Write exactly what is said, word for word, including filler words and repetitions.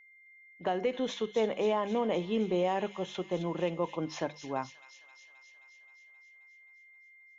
Galdetu zuten ea non egin beharko zuten hurrengo kontzertua.